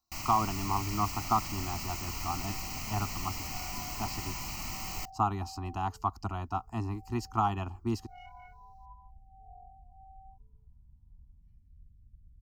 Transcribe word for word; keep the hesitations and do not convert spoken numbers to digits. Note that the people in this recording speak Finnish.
kauden, niin mä haluaisin nostaa kaksi nimeä sieltä, jotka on ehdottomasti tässäkin sarjassa niitä X-faktoreita. Ensinnäkin Chris Kreider, viisikymmentä